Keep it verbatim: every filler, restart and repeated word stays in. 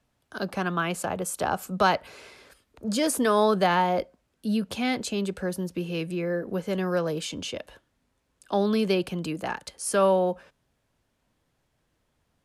uh, kind of my side of stuff. But just know that you can't change a person's behavior within a relationship. Only they can do that. So